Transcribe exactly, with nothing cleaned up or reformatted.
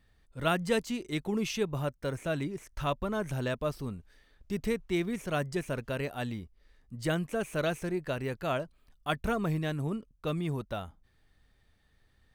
राज्याची एकोणीसशे बहात्तर साली स्थापना झाल्यापासून तिथे तेवीस राज्य सरकारे आली, ज्यांचा सरासरी कार्यकाळ अठरा महिन्यांहून कमी होता.